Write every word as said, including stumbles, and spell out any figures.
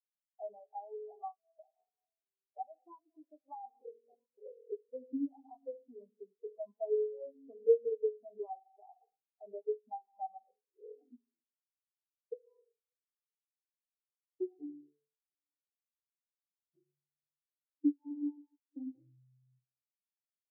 and an area amongst them. That is not because of translation. It gives me an opportunity to compare to live a different lifestyle, and that is not common experience.